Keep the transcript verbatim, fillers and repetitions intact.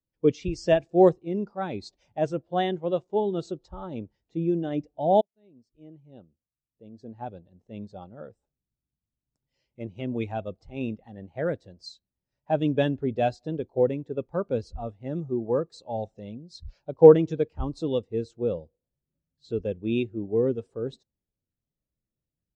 which he set forth in Christ as a plan for the fullness of time to unite all things in him, things in heaven and things on earth. In him we have obtained an inheritance, having been predestined according to the purpose of him who works all things, according to the counsel of his will, so that we who were the first